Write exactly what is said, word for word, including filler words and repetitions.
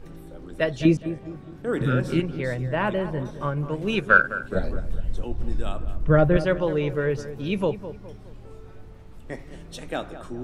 that Jesus is in here, and that is an unbeliever. Right. To open it up. Brothers are believers, evil. Check out the cool